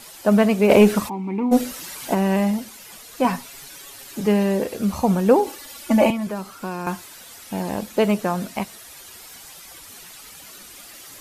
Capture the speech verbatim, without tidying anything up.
Dan ben ik weer even gewoon Malou. Uh, ja, de, gewoon Malou. En de ene dag uh, uh, ben ik dan echt